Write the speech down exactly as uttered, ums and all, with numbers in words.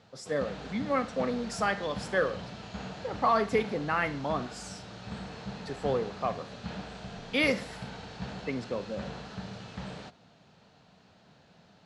of steroids. If you run a twenty-week cycle of steroids, it'll probably take you nine months to fully recover, if things go good.